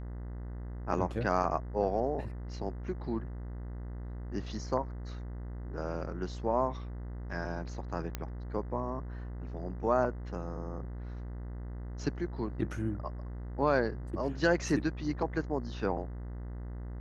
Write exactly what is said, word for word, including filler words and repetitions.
Alors Ok. qu'à Oran, ils sont plus cool. Les filles sortent euh, le soir, elles sortent avec leurs petits copains, elles vont en boîte. euh, C'est plus cool. C'est plus. Ah, ouais, C'est on dirait que c'est c'est deux pays complètement différents.